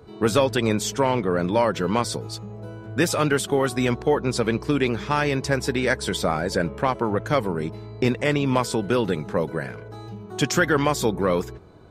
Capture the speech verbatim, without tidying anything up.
resulting in stronger and larger muscles. This underscores the importance of including high-intensity exercise and proper recovery in any muscle-building program. To trigger muscle growth,